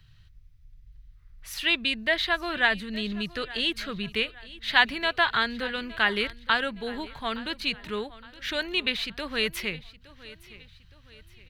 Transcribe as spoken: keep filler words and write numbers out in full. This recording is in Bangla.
শ্রী বিদ্যাসাগর রাজু নির্মিত এই ছবিতে স্বাধীনতা আন্দোলনকালের আরও বহু খণ্ডচিত্রও সন্নিবেশিত হয়েছে।